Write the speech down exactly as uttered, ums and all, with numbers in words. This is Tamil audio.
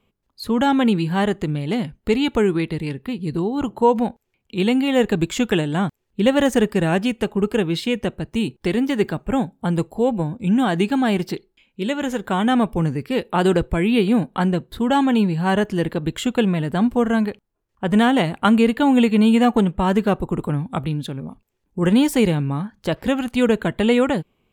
சூடாமணி விஹாரத்து மேல பெரிய பழுவேட்டரையருக்கு ஏதோ ஒரு கோபம். இலங்கையில இருக்க பிக்ஷுக்கள் எல்லாம் இளவரசருக்கு ராஜ்யத்தை கொடுக்கற விஷயத்த பத்தி தெரிஞ்சதுக்கு அப்புறம் அந்த கோபம் இன்னும் அதிகமாயிருச்சு. இளவரசர் காணாம போனதுக்கு அதோட பழியையும் அந்த சூடாமணி விஹாரத்துல இருக்க பிக்ஷுக்கள் மேலதான் போடுறாங்க. அதனால அங்க இருக்கவங்களுக்கு நீங்க தான் கொஞ்சம் பாதுகாப்பு கொடுக்கணும் அப்படின்னு சொல்லுவான். உடனே செய்யற அம்மா சக்கரவர்த்தியோட கட்டளையோட